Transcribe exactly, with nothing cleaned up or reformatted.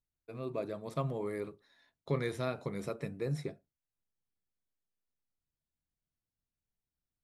nos vayamos a mover con esa, con esa tendencia.